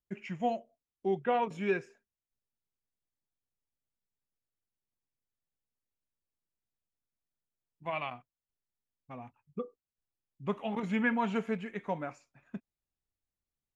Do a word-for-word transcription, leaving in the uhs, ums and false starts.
que tu vends aux gars aux U S. Voilà, voilà. Do- Donc, en résumé, moi, je fais du e-commerce.